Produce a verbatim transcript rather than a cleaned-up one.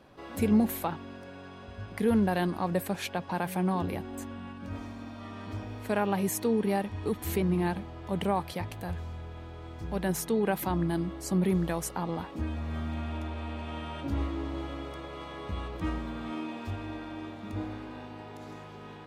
Till Muffa, grundaren av det första parafernaliet. För alla historier, uppfinningar och drakjakter. Och den stora famnen som rymde oss alla.